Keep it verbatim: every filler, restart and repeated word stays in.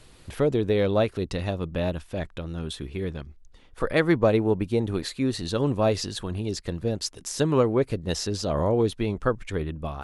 Further, they are likely to have a bad effect on those who hear them. For everybody will begin to excuse his own vices when he is convinced that similar wickednesses are always being perpetrated by